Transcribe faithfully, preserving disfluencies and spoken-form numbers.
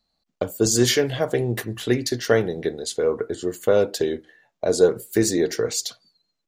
A physician having completed training in this field is referred to as a physiatrist.